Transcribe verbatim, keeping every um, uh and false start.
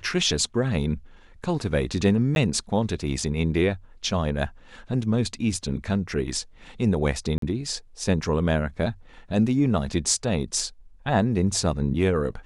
Tritious grain, cultivated in immense quantities in India, China, and most eastern countries, in the West Indies, Central America, and the United States, and in southern Europe.